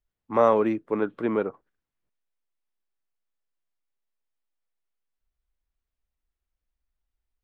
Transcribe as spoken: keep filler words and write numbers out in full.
Mauri, pon el primero.